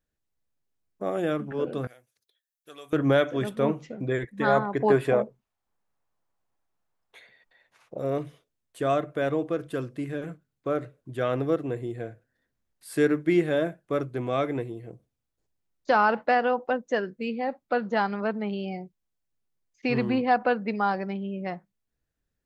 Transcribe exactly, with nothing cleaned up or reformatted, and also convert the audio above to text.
हाँ यार वो तो है। चलो फिर मैं चलो पूछता पूछो। हूँ, देखते हैं आप हाँ कितने होशियार। पूछो। अ, चार पैरों पर चलती है पर जानवर नहीं है, सिर भी है पर दिमाग नहीं है। चार पैरों पर चलती है पर जानवर नहीं है, सिर भी हम्म। है पर दिमाग नहीं है।